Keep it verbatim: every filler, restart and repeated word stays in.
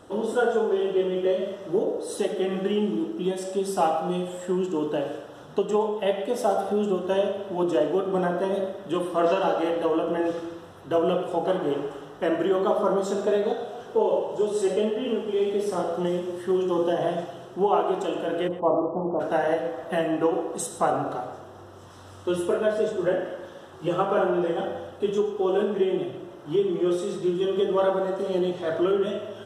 दूसरा जो male gamete है वो सेकेंडरी न्यूक्लियस के साथ में फ्यूज्ड होता है। तो जो एग के साथ फ्यूज्ड होता है वो जाइगोट बनाता है, जो फर्दर आगे डेवलपमेंट डेवलप होकर के एम्ब्रियो का फॉर्मेशन करेगा। और जो सेकेंडरी न्यूक्लियस के साथ में फ्यूज्ड होता है वो आगे चल करके फॉर्मेशन करता है एंडोस्पर्म का। तो इस प्रकार से स्टूडेंट यहाँ पर हमने देखा कि जो पोलन ग्रेन है ये मियोसिस डिवीजन के द्वारा बने थे, यानी हैप्लॉइड है,